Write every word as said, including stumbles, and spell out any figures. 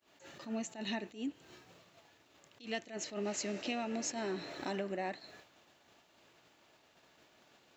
cómo está el jardín y la transformación que vamos a, a lograr